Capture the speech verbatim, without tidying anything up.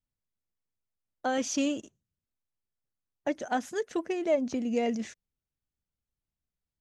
Aa, şey aç- aslında çok eğlenceli geldi.